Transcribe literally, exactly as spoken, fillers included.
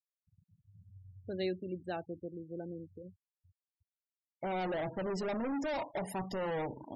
Cosa hai utilizzato per l'isolamento? Allora, per l'isolamento ho fatto